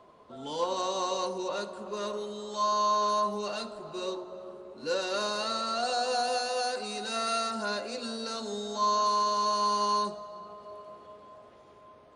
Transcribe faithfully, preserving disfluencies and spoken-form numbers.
الله أكبر الله أكبر لا إله إلا الله